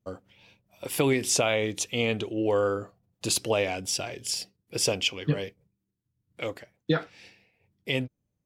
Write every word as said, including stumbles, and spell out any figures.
affiliate sites and or display ad sites, essentially, yep. right? Okay. Yeah. And